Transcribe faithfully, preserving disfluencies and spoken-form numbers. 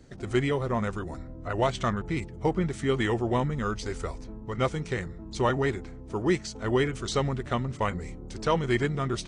The video had on everyone. I watched on repeat, hoping to feel the overwhelming urge they felt, but nothing came, so I waited. For weeks, I waited for someone to come and find me, to tell me they didn't understand